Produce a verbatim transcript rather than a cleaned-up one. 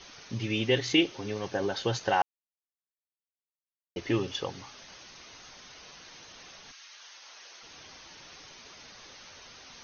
dividersi, ognuno per la sua strada, e più insomma.